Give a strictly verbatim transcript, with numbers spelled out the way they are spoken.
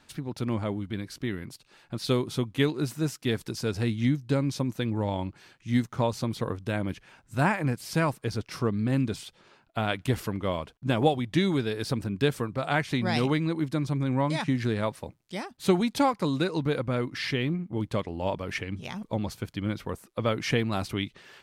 people to know how we've been experienced. And so so guilt is this gift that says, hey, you've done something wrong, you've caused some sort of damage. That in itself is a tremendous uh, gift from God. Now, what we do with it is something different, but actually right. knowing that we've done something wrong yeah. is hugely helpful. Yeah. So we talked a little bit about shame. Well, we talked a lot about shame. Yeah. Almost fifty minutes worth about shame last week.